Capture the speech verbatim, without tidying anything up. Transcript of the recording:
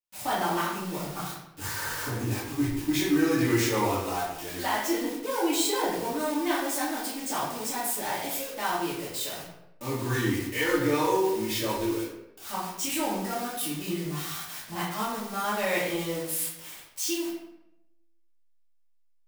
换到拉丁文啊。Yeah, we we should really do a show on Latin. Latin, yeah, we should. 我们我们两个想想这个角度，下次 I think that will be a good show. Agreed. Ergo, we shall do it. 好，其实我们刚刚举例了 ，My alma mater is 清。